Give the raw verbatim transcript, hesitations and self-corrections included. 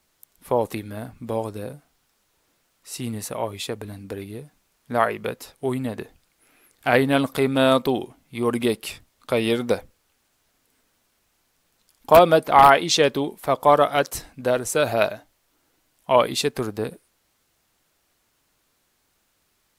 Fotima bog'da sinisi Oysha bilan birga la'ibat o'ynadi. Aynal qimatu, yo'rgak qayerda? Qamat Aishatu faqara'at darsaha. Oysha turdi.